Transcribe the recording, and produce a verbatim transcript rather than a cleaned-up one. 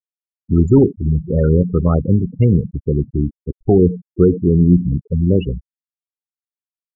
Resorts in this area provide entertainment facilities for tourists greater amusement and leisure.